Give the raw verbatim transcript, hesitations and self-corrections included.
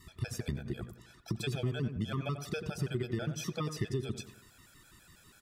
발생했는데요. 국제사회는 미얀마 쿠데타 세력에 대한 추가 제재 조치